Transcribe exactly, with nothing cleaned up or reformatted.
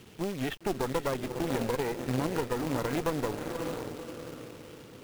ಎಷ್ಟು ದೊಡ್ಡದಾಗಿತ್ತು ಎಂದರೆ ಮಂಗಗಳು ಮರಳಿ ಬಂದವು.